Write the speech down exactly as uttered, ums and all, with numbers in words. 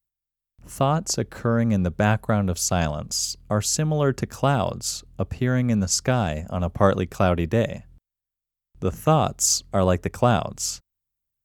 Thoughts occurring in the background of silence are similar to clouds appearing in the sky on a partly cloudy day. The thoughts are like the clouds.